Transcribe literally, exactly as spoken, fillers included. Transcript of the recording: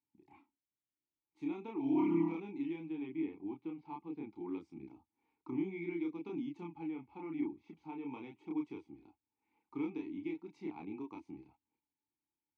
지난달 오월 물가는 일 년 전에 비해 오 점 사 퍼센트 올랐습니다. 금융위기를 겪었던 이천팔 년 팔월 이후 십사 년 만에 최고치였습니다. 그런데 이게 끝이 아닌 것 같습니다.